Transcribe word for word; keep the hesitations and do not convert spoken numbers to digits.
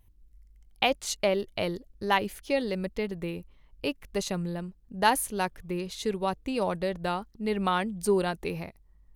H L L Lifecare limited ਦੇ ਇਕ ਦਸ਼ਮਲਵ ਦਸ ਲੱਖ ਦੇ ਸ਼ੁਰੂਆਤੀ ਆਰਡਰ ਦਾ ਨਿਰਮਾਣ ਜ਼ੋਰਾਂ ਤੇ ਹੈ।